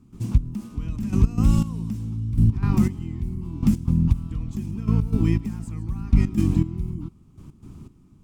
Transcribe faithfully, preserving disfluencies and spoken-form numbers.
Well, hello, how are you? Don't you know we've got some rockin' to do?